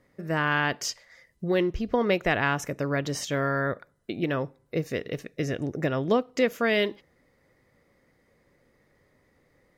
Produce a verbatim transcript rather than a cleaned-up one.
that when people make that ask at the register, you know, if it, if, is it going to look different?